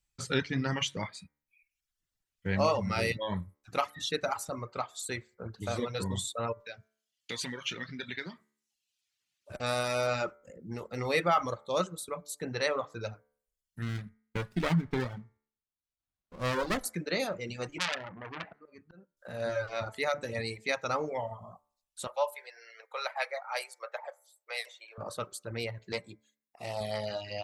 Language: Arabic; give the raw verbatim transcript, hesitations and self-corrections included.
بس قالت لي انها مشتى احسن، فاهمني؟ اه، ما هي اه تطرح في الشتاء احسن ما تطرح في الصيف، انت فاهم، بالظبط. الناس اه نص سنه وبتاع. انت اصلا ما رحتش الاماكن دي قبل كده؟ آه نو- نويبع ما رحتهاش، بس رحت اسكندريه ورحت دهب. امم احكي لي عنها كده يا عم. آه والله اسكندريه يعني مدينه مدينه حلوه جدا، آه فيها ت- يعني فيها تنوع ثقافي من من كل حاجه، عايز متاحف ماشي، اثار اسلاميه هتلاقي، آه